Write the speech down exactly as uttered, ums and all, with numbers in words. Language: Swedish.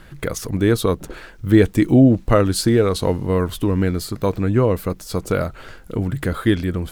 Om det är så att W T O paralyseras av vad de stora medlemsstaterna gör för att så att säga olika skiljedoms